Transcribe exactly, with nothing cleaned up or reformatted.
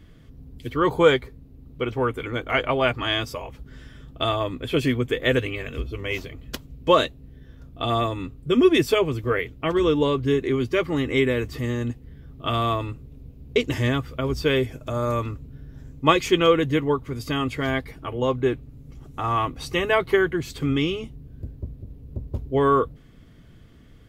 It's real quick, but it's worth it. I, I laughed my ass off, um, especially with the editing in it. It was amazing. But um, the movie itself was great. I really loved it. It was definitely an eight out of ten. Um, eight and a half, I would say. Um, Mike Shinoda did work for the soundtrack. I loved it. Um, standout characters to me were